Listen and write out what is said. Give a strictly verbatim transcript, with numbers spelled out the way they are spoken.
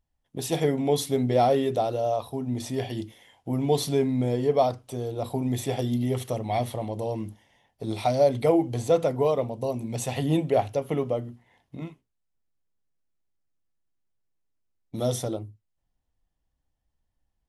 مسيحي ومسلم بيعيد على اخوه المسيحي، والمسلم يبعت لاخوه المسيحي يجي يفطر معاه في رمضان. الحياة الجو بالذات اجواء رمضان المسيحيين بيحتفلوا بأج... م? مثلا.